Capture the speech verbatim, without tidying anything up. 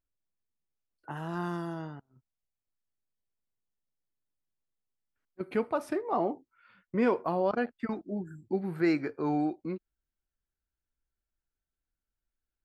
Ah, o que eu passei mal. Meu, a hora que o, o, o Veiga, o,